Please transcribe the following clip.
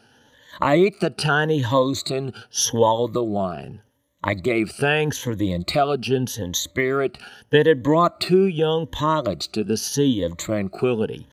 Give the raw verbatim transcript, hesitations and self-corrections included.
I ate the tiny host and swallowed the wine. I gave thanks for the intelligence and spirit that had brought two young pilots to the sea of tranquility